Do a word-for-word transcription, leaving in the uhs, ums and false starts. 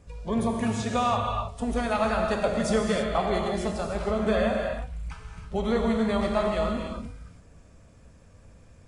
문석균 씨가 총선에 나가지 않겠다, 그 지역에 라고 얘기를 했었잖아요. 그런데 보도되고 있는 내용에 따르면